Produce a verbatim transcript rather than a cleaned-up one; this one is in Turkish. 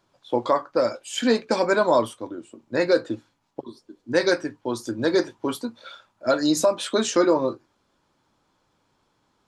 Sokakta sürekli habere maruz kalıyorsun. Negatif, pozitif, negatif, pozitif, negatif, pozitif. Yani insan psikolojisi şöyle onu